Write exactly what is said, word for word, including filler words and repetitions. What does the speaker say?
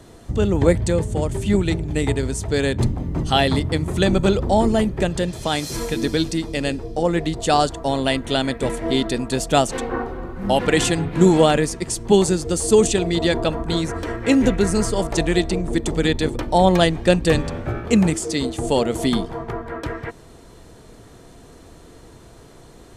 vector for fueling negative spirit. Highly inflammable online content finds credibility in an already charged online climate of hate and distrust. Operation Blue Virus exposes the social media companies in the business of generating vituperative online content in exchange for a fee.